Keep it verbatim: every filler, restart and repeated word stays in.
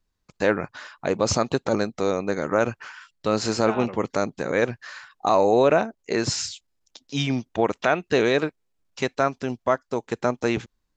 Terra. Hay bastante talento de donde agarrar. Entonces, algo Claro. importante a ver. Ahora es importante ver qué tanto impacto, qué tanta diferencia